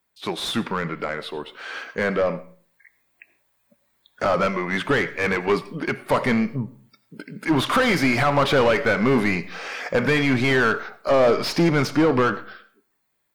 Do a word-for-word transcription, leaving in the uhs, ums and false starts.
still super into dinosaurs. And um, uh, that movie's great. And it was it fucking... It was crazy how much I liked that movie. And then you hear uh, Steven Spielberg